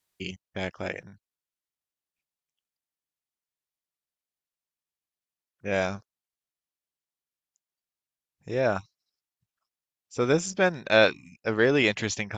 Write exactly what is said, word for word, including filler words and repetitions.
backlighting. Yeah, yeah. So this has been a, a really interesting